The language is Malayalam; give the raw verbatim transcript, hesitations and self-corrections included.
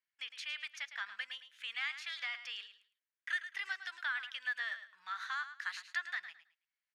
നിക്ഷേപിച്ച കമ്പനി ഫിനാൻഷ്യൽ ഡാറ്റയിൽ കൃത്രിമത്വം കാണിക്കുന്നത് മഹാ കഷ്ടം തന്നെ.